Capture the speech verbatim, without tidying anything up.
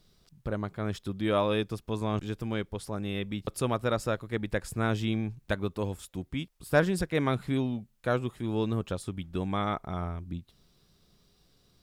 premakané štúdio, ale je to spoznám, že to moje poslanie je byť otcom a teraz sa ako keby tak snažím tak do toho vstúpiť. Snažím sa, keď mám chvíľu, každú chvíľu voľného času byť doma a byť